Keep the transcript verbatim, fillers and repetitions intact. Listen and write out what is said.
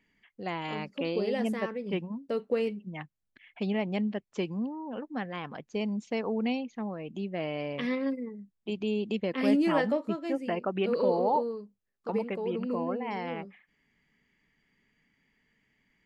Là Ờ, khúc cuối cái là nhân vật sao đấy nhỉ? chính Tôi quên. nhỉ, hình như là nhân vật chính lúc mà làm ở trên Seoul ấy, xong rồi đi về, À, đi đi đi về à quê hình như là sống có thì có cái trước đấy gì. có biến Ừ ừ ừ cố, ừ. Có có một biến cái cố, biến đúng đúng cố đúng đúng là rồi.